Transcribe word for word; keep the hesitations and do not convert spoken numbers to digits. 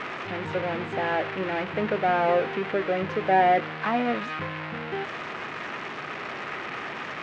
And so ones that, you know, I think about before going to bed. I have